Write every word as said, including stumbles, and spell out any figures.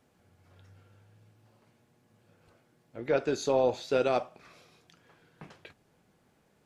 I've got this all set up